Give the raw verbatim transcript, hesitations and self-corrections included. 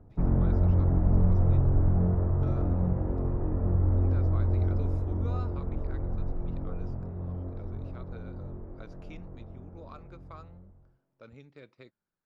Dann hinterher